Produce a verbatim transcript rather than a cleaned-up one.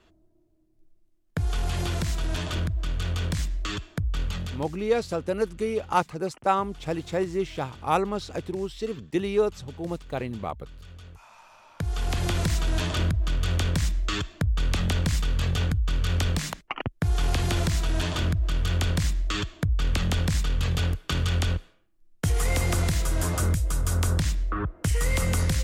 مغلیہ سلطنت گٔیۍ اتھ حدس تام چھلہِ چھلہِ زِ شاہ عالمس اتھِ روٗز صرف دِلٕے یٲژ حکوٗمت کرٕنۍ باپت۔